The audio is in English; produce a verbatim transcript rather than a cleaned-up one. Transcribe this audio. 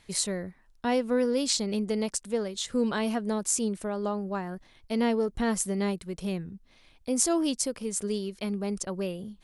Sir, I have a relation in the next village whom I have not seen for a long while, and I will pass the night with him. And so he took his leave and went away.